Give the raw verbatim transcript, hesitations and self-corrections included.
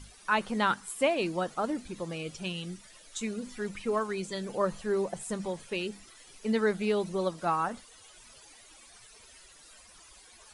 I cannot say what other people may attain to through pure reason or through a simple faith in the revealed will of God.